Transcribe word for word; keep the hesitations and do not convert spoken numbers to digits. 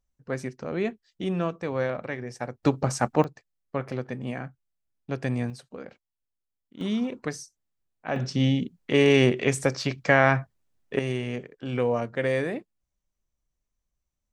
puedes ir todavía y no te voy a regresar tu pasaporte porque lo tenía, lo tenía en su poder. Y pues allí eh, esta chica eh, lo agrede